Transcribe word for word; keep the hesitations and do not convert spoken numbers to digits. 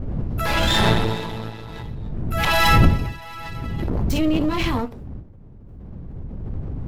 Do you need my help?